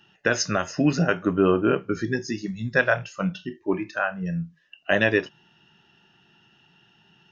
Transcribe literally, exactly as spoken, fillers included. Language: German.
Das Nafusa-Gebirge befindet sich im Hinterland von Tripolitanien, einer der